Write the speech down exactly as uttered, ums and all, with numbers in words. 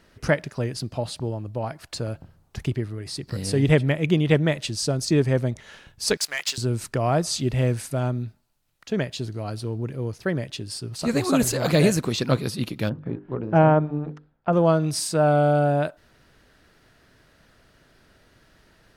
Practically, it's impossible on the bike to to keep everybody separate. Yeah. So you'd have, again, you'd have matches. So instead of having six matches of guys, you'd have um, two matches of guys or or three matches. Or something, you think we're going to say, like okay, that. Here's a question. Okay, so you keep going. What are um, other ones... Uh,